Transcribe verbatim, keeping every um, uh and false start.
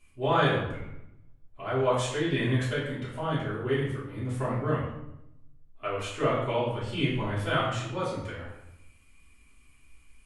wide open. I walked straight in, expecting to find her waiting for me in the front room. I was struck all of a heap when I found she wasn't there.